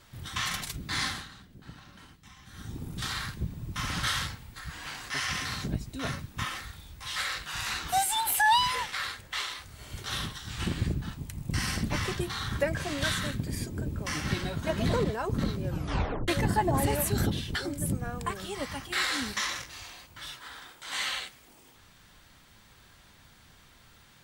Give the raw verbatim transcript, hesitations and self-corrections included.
Let's do it. Dink gemis om te soek ek al. Ek het hom nou geneem. Ek gaan nou net so gepans. Ek hier dit, ek hier dit.